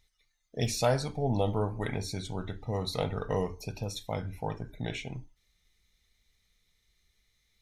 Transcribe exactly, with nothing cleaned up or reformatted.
A sizable number of witnesses were deposed under oath to testify before the commission.